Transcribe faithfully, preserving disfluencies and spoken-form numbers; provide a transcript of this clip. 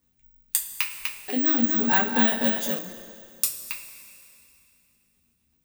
Ena ŋu akple etsɔ.